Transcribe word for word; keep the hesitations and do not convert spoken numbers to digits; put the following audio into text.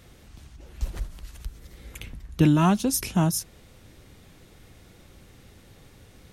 The largest class